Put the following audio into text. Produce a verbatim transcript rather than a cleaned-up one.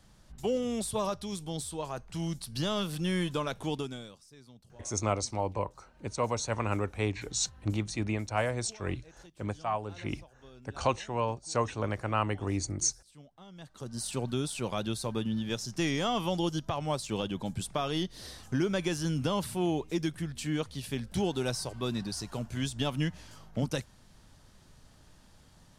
Bonsoir à tous, bonsoir à toutes, bienvenue dans la Cour d'honneur, saison trois. This is not a small book. It's over seven hundred pages and gives you the entire history, the mythology, the cultural, social and economic reasons. Un mercredi sur deux sur Radio Sorbonne Université et un vendredi par mois sur Radio Campus Paris, le magazine d'info et de culture qui fait le tour de la Sorbonne et de ses campus. Bienvenue, on t'accueille.